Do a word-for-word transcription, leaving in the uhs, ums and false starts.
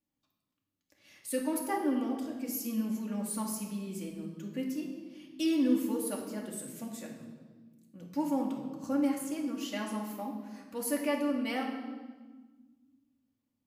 Ce constat nous montre que si nous voulons sensibiliser nos tout-petits, il nous faut sortir de ce fonctionnement. Nous pouvons donc remercier nos chers enfants pour ce cadeau merveilleux.